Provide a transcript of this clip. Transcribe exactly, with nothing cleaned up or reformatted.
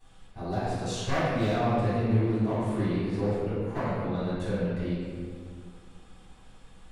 Alas, to strike the hour to him who is not free is often to chronicle an eternity.